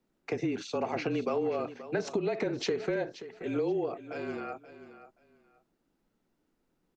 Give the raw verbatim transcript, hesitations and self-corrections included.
كتير الصراحه، عشان يبقى هو الناس كلها كانت شايفاه اللي هو آه